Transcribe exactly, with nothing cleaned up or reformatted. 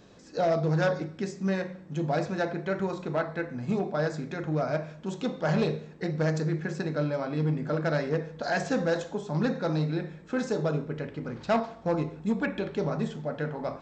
दो हज़ार इक्कीस में जो बाईस में जाके टेट हुआ, उसके बाद टेट नहीं हो पाया, सीटेट हुआ है, तो उसके पहले एक बैच अभी फिर से निकलने वाली है, अभी निकल कर आई है। तो ऐसे बैच को सम्मिलित करने के लिए फिर से एक बार यूपी टेट की परीक्षा होगी। यूपी टेट के बाद ही सुपर टेट होगा।